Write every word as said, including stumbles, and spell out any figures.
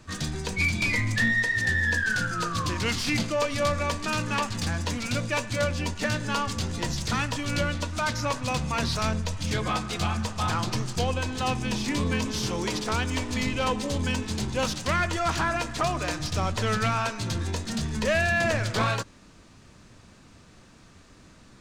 Little Chico, you're a man now, and you look at girls you can now. It's time to learn the facts of love, my son. Now to fall in love is human, so each time you meet a woman, just grab your hat and coat and start to run. Yeah, run.